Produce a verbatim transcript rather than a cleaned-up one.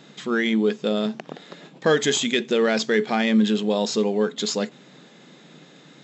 free with uh, purchase. You get the Raspberry Pi image as well, so it'll work just like